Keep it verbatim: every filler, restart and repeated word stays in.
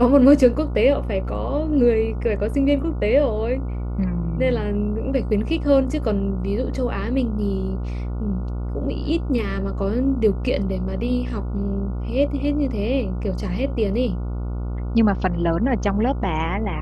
có một môi trường quốc tế họ phải có người phải có sinh viên quốc tế rồi, Ừ. nên là cũng phải khuyến khích hơn. Chứ còn ví dụ châu Á mình thì ừ, cũng ít nhà mà có điều kiện để mà đi học hết hết như thế, kiểu trả hết tiền đi. Nhưng mà phần lớn ở trong lớp bà á là